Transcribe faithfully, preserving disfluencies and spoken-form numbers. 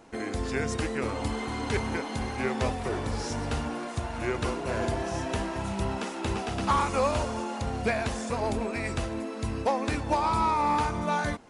It's just begun. You're my first, you're my last. I know there's only, only one like